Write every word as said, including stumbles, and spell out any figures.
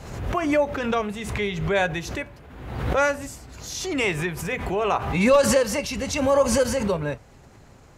Păi eu când am zis că ești băiat deștept, a zis, cine e Zevzecul ăla? Eu Zevzec și de ce mă rog Zevzec, domnule?